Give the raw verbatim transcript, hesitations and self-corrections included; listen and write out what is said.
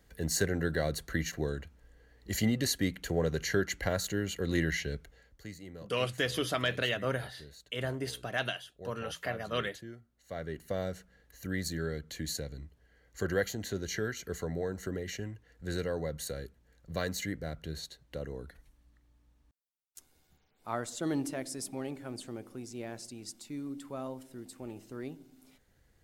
and sit under God's preached word. If you need to speak to one of the church pastors or leadership, please email. Dos de sus ametralladoras eran disparadas por los cargadores. five eight five, three zero two seven. For directions to the church or for more information, visit our website, vine street baptist dot org. Our sermon text this morning comes from Ecclesiastes two twelve through twenty-three.